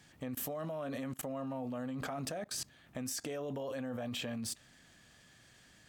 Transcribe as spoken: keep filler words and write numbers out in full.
in formal and informal learning contexts, and scalable interventions